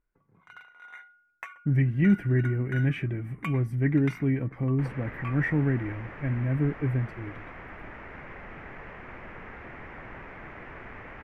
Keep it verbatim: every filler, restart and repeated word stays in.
The Youth Radio initiative was vigorously opposed by commercial radio and never eventuated.